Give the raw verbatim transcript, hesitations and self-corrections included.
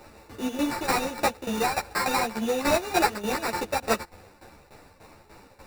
Inicia esta actividad a las nueve de la mañana, así que